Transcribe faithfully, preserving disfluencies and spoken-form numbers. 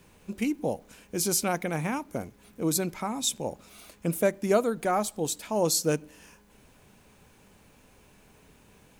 people. It's just not going to happen. It was impossible. In fact, the other Gospels tell us that